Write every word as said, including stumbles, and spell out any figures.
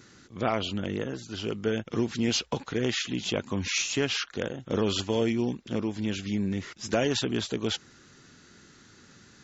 Ważne jest, żeby również określić jakąś ścieżkę rozwoju również w innych. Zdaję sobie z tego